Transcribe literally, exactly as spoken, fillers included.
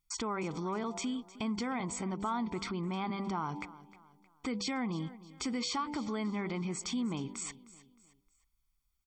Story of loyalty, endurance and the bond between man and dog. The journey, to the shock of Lindnerd and his teammates.